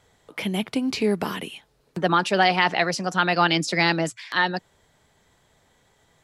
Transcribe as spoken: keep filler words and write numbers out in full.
connecting to your body. The mantra that I have every single time I go on Instagram is I'm a